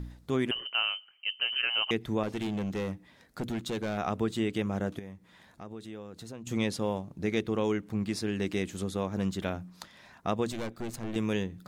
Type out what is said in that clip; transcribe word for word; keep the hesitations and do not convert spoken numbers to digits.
또 이르되 두 아들이 있는데 그 둘째가 아버지에게 말하되 아버지여 재산 중에서 내게 돌아올 분깃을 내게 주소서 하는지라 아버지가 그 살림을